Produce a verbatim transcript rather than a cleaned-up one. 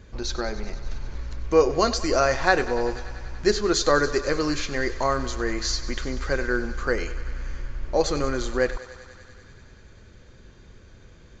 describing it. But once the eye had evolved, this would have started the evolutionary arms race between predator and prey, also known as red